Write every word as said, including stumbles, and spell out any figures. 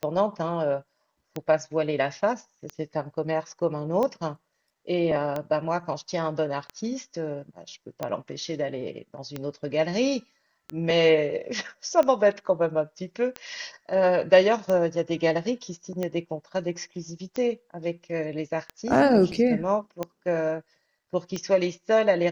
indépendante, hein, euh, faut pas se voiler la face, c'est un commerce comme un autre. Et euh, bah, moi, quand je tiens un bon artiste, euh, bah, je peux pas l'empêcher d'aller dans une autre galerie, mais ça m'embête quand même un petit peu. Euh, d'ailleurs, euh, il y a des galeries qui signent des contrats d'exclusivité avec euh, les artistes, Ah, ok. justement, pour que pour qu'ils soient les seuls à les